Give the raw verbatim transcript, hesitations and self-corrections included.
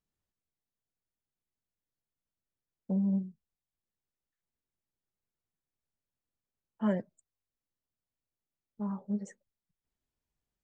うん。はい。あ、ほんですか。